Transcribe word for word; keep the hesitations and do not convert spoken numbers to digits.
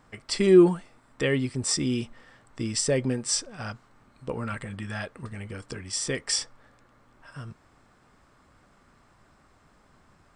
two. There you can see the segments, uh, but we're not going to do that. We're going to go thirty-six. Um,